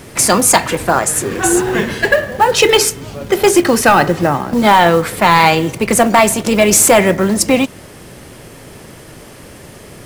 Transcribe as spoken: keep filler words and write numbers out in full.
Some sacrifices. Won't you miss the physical side of life? No, Faith, because I'm basically very cerebral and spiritual.